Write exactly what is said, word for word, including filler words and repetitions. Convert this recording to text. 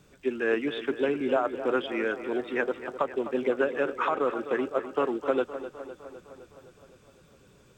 يوسف بلايلي لاعب الترجي التونسي هدف تقدم بالجزائر، حرر الفريق اكثر وخلق